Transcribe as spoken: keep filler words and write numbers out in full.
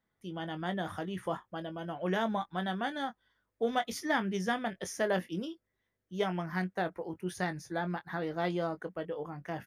mana-mana khalifah, mana-mana ulama, mana-mana umat Islam di zaman as-salaf ini yang menghantar perutusan selamat hari raya kepada orang kafir.